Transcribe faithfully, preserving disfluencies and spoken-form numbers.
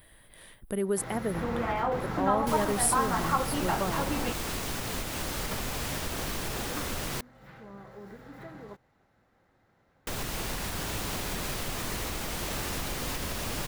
But it was evident that all the other servants were gone.